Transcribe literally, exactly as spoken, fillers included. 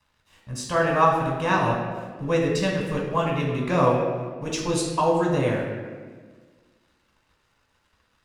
and started off at a gallop the way the tenderfoot wanted him to go, which was over there.